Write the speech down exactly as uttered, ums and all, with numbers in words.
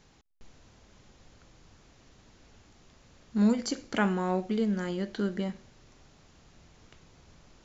мультик про маугли на ютубе